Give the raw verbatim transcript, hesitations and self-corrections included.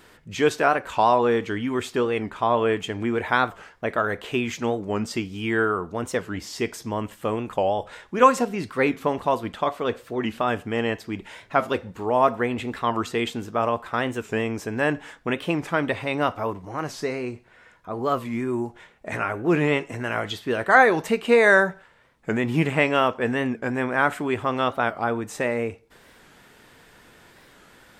just out of college or you were still in college, and we would have like our occasional once a year or once every six month phone call. We'd always have these great phone calls. We'd talk for like forty-five minutes. We'd have like broad ranging conversations about all kinds of things. And then when it came time to hang up, I would want to say, I love you, and I wouldn't. And then I would just be like, all right, well, take care. And then he'd hang up. And then, and then after we hung up, I, I would say,